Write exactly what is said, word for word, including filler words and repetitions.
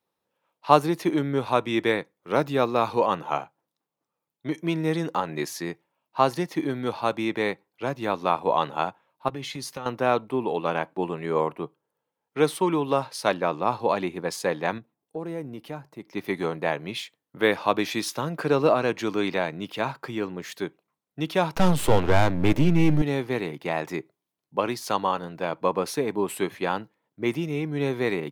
Hazreti Ümmü Habibe radıyallahu anha, müminlerin annesi Hazreti Ümmü Habibe radıyallahu anha, Habeşistan'da dul olarak bulunuyordu. Resulullah sallallahu aleyhi ve sellem oraya nikah teklifi göndermiş ve Habeşistan kralı aracılığıyla nikah kıyılmıştı. Nikahtan sonra Medine-i Münevvere'ye geldi. Barış zamanında babası Ebu Süfyan, Medine-i Münevvere'ye